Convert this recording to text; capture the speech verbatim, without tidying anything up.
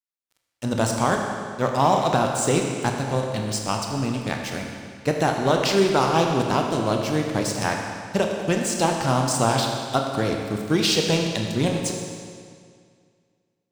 And the best part? They're all about safe, ethical, and responsible manufacturing. Get that luxury vibe without the luxury price tag. Hit up quince dot com slash upgrade for free shipping and three hundred